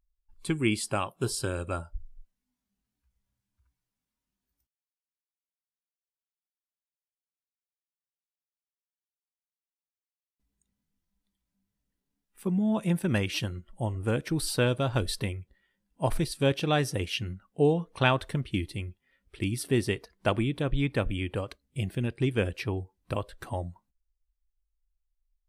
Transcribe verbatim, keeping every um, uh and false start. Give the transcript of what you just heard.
to restart the server. For more information on virtual server hosting, Office virtualization, or cloud computing, please visit w w w dot infinitely virtual dot com.